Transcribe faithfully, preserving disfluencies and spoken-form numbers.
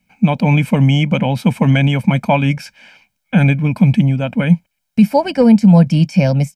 not only for me, but also for many of my colleagues, and it will continue that way. Before we go into more detail, Mister